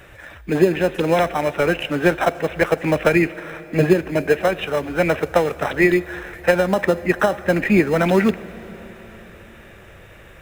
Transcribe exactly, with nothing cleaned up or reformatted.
مازال جلسة المرافعة ما صارتش، مازالت حتى تسبيقة المصاريف مازالت ما دفعتش، راه مازلنا في الطور التحضيري. هذا مطلب إيقاف تنفيذ وأنا موجود